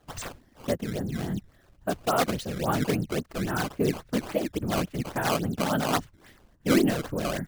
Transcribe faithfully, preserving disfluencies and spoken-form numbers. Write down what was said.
said the young man. "Her father's a wandering good-for-naught who's forsaken wife and child and gone off who knows where.